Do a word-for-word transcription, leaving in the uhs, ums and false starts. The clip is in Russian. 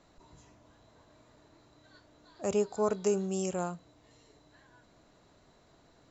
рекорды мира